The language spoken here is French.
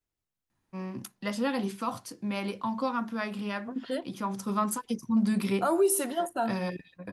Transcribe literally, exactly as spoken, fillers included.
Hum, La chaleur, elle est forte, mais elle est encore un peu agréable. Ok. Et qu'il fait entre vingt-cinq et trente degrés. Ah oui, c'est bien ça. Euh,